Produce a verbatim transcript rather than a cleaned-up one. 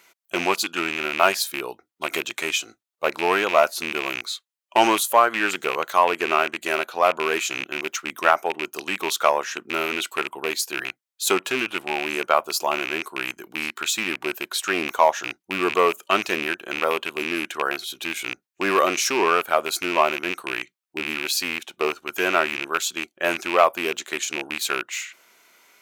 And what's it doing in a nice field, like education? By Gloria Ladson-Billings. Almost five years ago, a colleague and I began a collaboration in which we grappled with the legal scholarship known as critical race theory. So tentative were we about this line of inquiry that we proceeded with extreme caution. We were both untenured and relatively new to our institution. We were unsure of how this new line of inquiry would be received both within our university and throughout the educational research.